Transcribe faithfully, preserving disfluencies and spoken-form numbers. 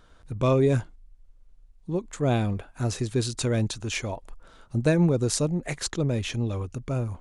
The bowyer looked round as his visitor entered the shop, and then with a sudden exclamation lowered the bow.